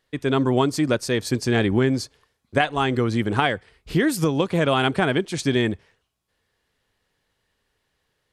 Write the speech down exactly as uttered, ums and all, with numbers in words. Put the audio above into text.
the number one seed. Let's say if Cincinnati wins, that line goes even higher. Here's the look-ahead line I'm kind of interested in.